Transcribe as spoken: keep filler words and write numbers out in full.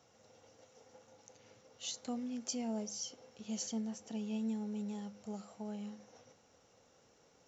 что мне делать если настроение у меня плохое